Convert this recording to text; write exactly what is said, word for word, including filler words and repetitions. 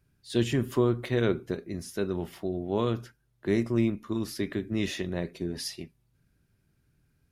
Searching for a character instead of a full word greatly improves recognition accuracy.